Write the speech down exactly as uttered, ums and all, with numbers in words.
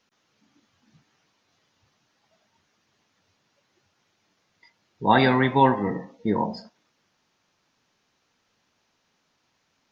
"Why a revolver?" he asked.